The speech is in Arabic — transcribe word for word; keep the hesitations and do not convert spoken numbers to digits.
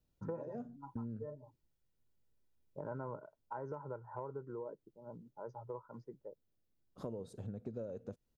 فعلا البداية. انا امم. حرفيا، يعني انا عايز احضر الحوار ده دلوقتي كمان، مش عايز احضره الخميس الجاي. خلاص احنا كده اتفقنا.